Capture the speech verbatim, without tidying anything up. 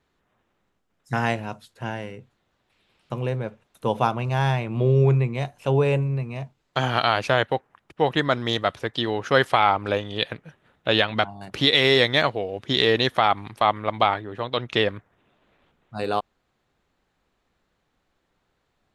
ใช่ครับใช่ต้องเล่นแบบตัวฟาร์มง่ายๆมูนอย่างเงี้ยสเวนอย่างเงี้ยอ่าอ่าใช่พวกพวกที่มันมีแบบสกิลช่วยฟาร์มอะไรอย่างงี้แต่อย่างแบบ ใช่ พี เอ ออย่างเงี้ยโอ้โห พี เอ นี่ฟาร์มฟาร์มลำบากอยู่ช่วงต้นเกมไพเราะ